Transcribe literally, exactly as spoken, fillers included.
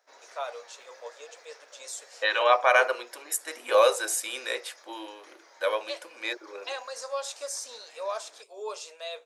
Cara, eu, tinha, eu morria de medo disso. Era uma parada muito misteriosa, assim, né? Tipo, dava muito é, medo, mano. É, mas eu acho que assim, eu acho que hoje, né,